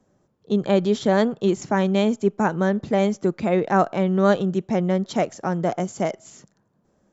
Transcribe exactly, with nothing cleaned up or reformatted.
in addition its finance department plans to carry out annual independent checks on the assets